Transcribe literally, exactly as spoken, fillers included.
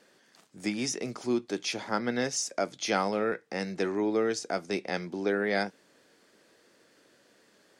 These include the Chahamanas of Jalor and the rulers of the Amblyria.